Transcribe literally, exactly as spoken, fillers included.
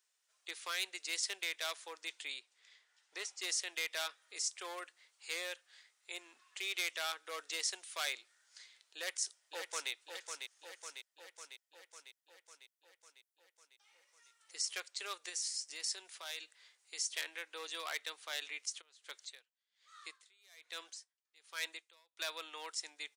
define the JSON data for the tree. This JSON data is stored here in tree data.json file. Let's open it. Open it. Open it. Open it. Open it. Open it. Open it. Open it. The structure of this JSON file is standard Dojo item file read store structure. The three items define the top level nodes in the